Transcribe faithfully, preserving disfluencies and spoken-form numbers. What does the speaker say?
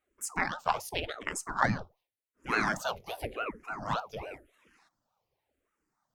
It's very fascinating as well. I think we can go right there.